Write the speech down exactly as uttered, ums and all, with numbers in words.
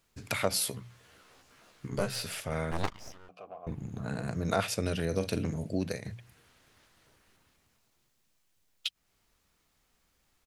التحسن. بس ف طبعا من أحسن الرياضات اللي موجودة يعني.